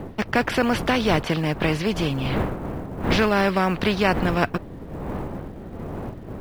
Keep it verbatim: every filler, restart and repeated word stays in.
как самостоятельное произведение. Желаю вам приятного